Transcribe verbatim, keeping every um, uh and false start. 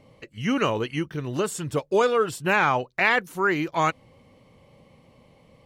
You know that you can listen to Oilers Now ad-free on